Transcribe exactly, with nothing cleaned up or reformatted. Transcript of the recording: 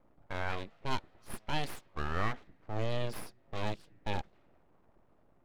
Um, that spacebar, please, like that.